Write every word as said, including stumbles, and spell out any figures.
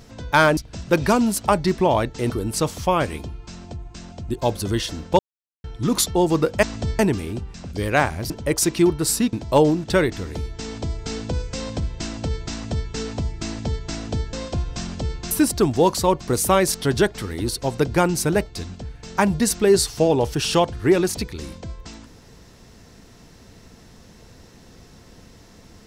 and the guns are deployed in sequence of firing. The observation post looks over the enemy, whereas execute the seeking own territory. The system works out precise trajectories of the gun selected and displays fall of a shot realistically.